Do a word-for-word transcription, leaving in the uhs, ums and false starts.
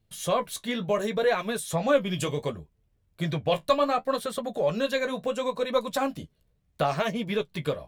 Soft skill ବଢ଼େଇବାରେ ଆମେ ସମୟ ବିନିଯୋଗ କଲୁ, କିନ୍ତୁ ବର୍ତ୍ତମାନ ଆପଣ ସେସବୁକୁ ଅନ୍ୟ ଜାଗାରେ ଉପଯୋଗ କରିବାକୁ ଚାହାଁନ୍ତି, ତାହା ହିଁ ବିରକ୍ତିକର।